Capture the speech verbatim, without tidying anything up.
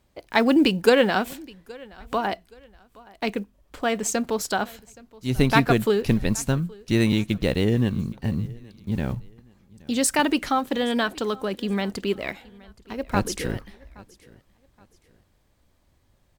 I wouldn't be good enough, but I could play the simple stuff. Do you think you could flute. convince them? Do you think you could get in and, and you know? You just got to be confident enough to look like you meant to be there. I could probably That's do true. it.